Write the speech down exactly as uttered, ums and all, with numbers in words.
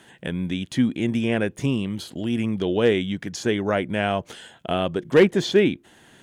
and the two Indiana teams leading the way, you could say right now. Uh, but great to see.